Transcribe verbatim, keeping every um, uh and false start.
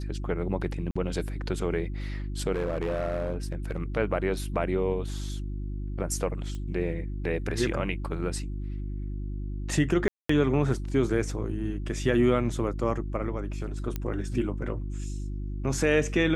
se descubre como que tienen buenos efectos sobre, sobre varias enfermedades, pues varios, varios trastornos de, de depresión sí, y cosas así. Sí, creo que hay algunos estudios de eso y que sí ayudan sobre todo a reparar adicciones, cosas por el estilo, pero no sé, es que